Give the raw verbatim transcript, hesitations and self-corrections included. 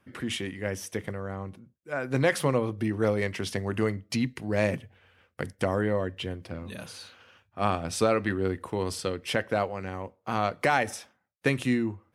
Appreciate you guys sticking around. Uh, the next one will be really interesting. We're doing Deep Red by Dario Argento. Yes. Uh, so that'll be really cool. So check that one out. Uh, guys, thank you